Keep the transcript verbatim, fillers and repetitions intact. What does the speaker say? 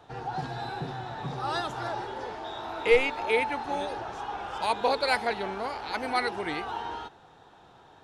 এই এইটুকু অব্যাহত রাখার জন্য আমি মনে করি